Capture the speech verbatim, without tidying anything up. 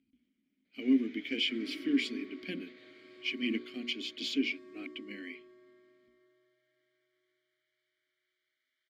However, because she was fiercely independent, she made a conscious decision not to marry.